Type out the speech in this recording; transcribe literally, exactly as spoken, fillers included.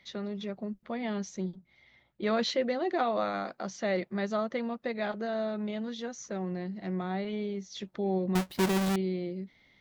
deixando de acompanhar, assim. E eu achei bem legal a, a série, mas ela tem uma pegada menos de ação, né? É mais, tipo, uma pira de